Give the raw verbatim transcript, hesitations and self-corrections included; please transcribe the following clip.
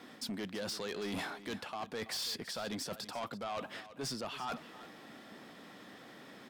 some good guests lately, good topics, exciting stuff to talk about. This is a hot